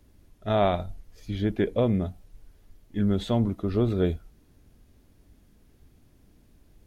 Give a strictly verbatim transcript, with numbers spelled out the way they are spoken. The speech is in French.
Ah! si j'étais homme, il me semble que j'oserais.